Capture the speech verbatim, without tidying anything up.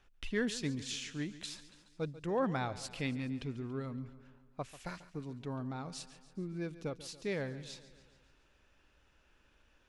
piercing shrieks. A dormouse came into the room, a fat little dormouse who lived upstairs.